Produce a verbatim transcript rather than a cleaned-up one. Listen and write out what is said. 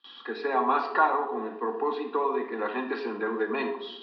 que sea más caro con el propósito de que la gente se endeude menos.